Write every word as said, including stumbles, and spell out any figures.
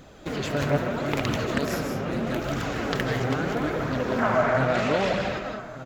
کشور